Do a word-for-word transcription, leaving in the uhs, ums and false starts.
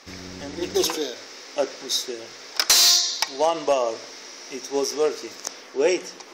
And atmosphere. Atmosphere. One bar. It was working. Wait.